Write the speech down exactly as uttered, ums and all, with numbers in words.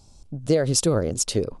They're historians too.